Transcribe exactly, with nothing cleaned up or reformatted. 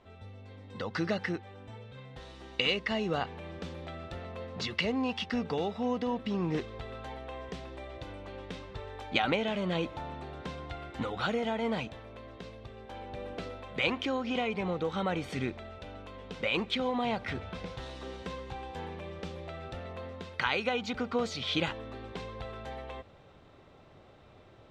独学、英会話、受験に効く合法ドーピング、やめられない、逃れられない、勉強嫌いでもドハマりする勉強麻薬、海外塾講師ヒラ。